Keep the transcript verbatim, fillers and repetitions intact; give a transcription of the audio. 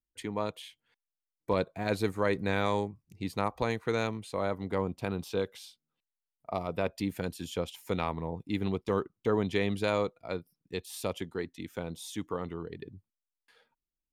too much. But as of right now, he's not playing for them, so I have him going ten and six. Uh, that defense is just phenomenal. Even with Der- Derwin James out, uh, it's such a great defense, super underrated.